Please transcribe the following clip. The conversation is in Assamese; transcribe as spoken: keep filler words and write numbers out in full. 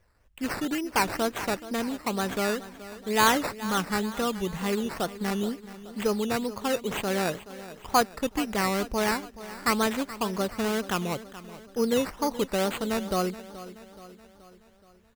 কিছুদিন পাছত সতনামী সমাজৰ ৰাজ মাহান্ত বুধাৰী সতনামী যমুনামুখৰ ওচৰৰ খটখটি গাঁৱৰ পৰা সামাজিক সংগঠনৰ কামত ঊনৈছশ সোতৰ চনত দল